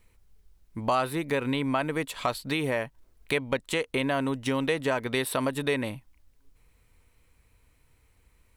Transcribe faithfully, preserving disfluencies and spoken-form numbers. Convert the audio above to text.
ਬਾਜ਼ੀਗਰਨੀ ਮਨ ਵਿਚ ਹੱਸਦੀ ਹੈ ਕਿ ਬੱਚੇ ਇਨ੍ਹਾਂ ਨੂੰ ਜਿਊਂਦੇ ਜਾਗਦੇ ਸਮਝਦੇ ਨੇ.